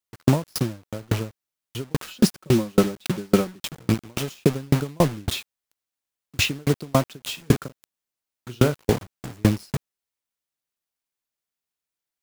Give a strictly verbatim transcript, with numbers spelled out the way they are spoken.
mocne, tak, że, że Bóg wszystko może dla ciebie zrobić. Możesz się do Niego modlić. Musimy wytłumaczyć grzechu, więc